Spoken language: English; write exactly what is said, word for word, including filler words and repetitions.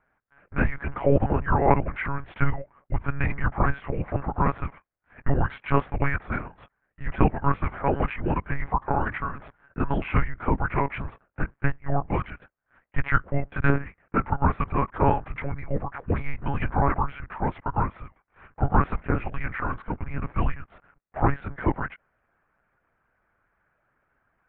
that you can call them on your auto insurance too, with the Name Your Price tool from Progressive. It works just the way it sounds. You tell Progressive how much you want to pay for car insurance, and they'll show you coverage options that fit your budget. Get your quote today at Progressive dot com to join the over twenty-eight million drivers who trust Progressive. Progressive Casualty Insurance Company and affiliates. Price and coverage